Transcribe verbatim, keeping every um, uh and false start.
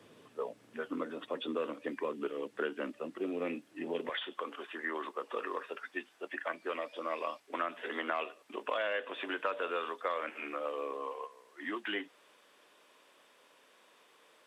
Deci nu mergem să facem doar un simplu act de prezență. În primul rând, e vorba și pentru C V-ul jucătorilor, să câștigi, să fii campion național la un an terminal. După aia ai posibilitatea de a juca în uh, Youth League.